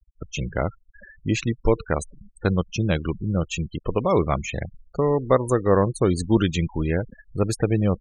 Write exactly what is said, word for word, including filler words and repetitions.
odcinkach. Jeśli podcast, ten odcinek lub inne odcinki podobały Wam się, to bardzo gorąco i z góry dziękuję za wystawienie